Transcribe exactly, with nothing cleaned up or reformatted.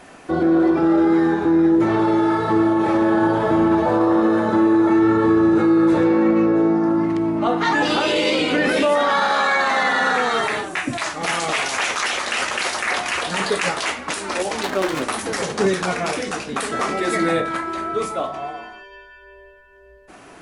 どうですか？